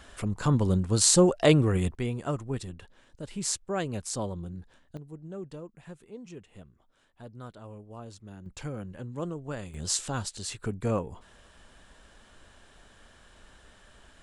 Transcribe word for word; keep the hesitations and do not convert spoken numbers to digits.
from Cumberland was so angry at being outwitted that he sprang at Solomon, and would no doubt have injured him, had not our wise man turned and run away as fast as he could go.